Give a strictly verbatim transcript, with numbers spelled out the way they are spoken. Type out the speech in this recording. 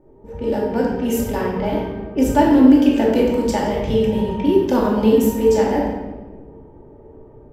लगभग तीस प्लांट है। इस बार मम्मी की तबीयत कुछ ज़्यादा ठीक नहीं थी तो हमने इस पे ज़्यादा